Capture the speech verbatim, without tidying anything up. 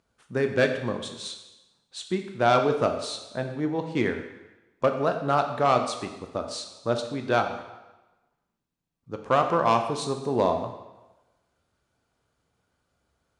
They begged Moses, "Speak thou with us, and we will hear, but let not God speak with us, lest we die." The proper office of the law.